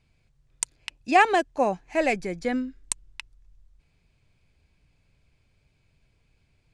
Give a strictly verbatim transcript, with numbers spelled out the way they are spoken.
Yame kɔ hele dzedzem.